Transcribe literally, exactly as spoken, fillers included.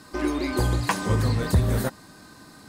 Beauty.